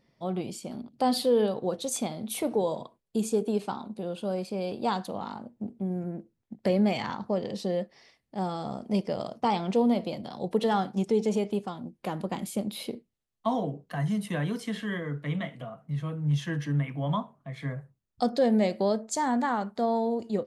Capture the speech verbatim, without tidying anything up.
我旅行，但是我之前去过一些地方，比如说一些亚洲啊，嗯，北美啊，或者是呃那个大洋洲那边的，我不知道你对这些地方感不感兴趣？哦，感兴趣啊，尤其是北美的。你说你是指美国吗？还是？哦，对，美国、加拿大都有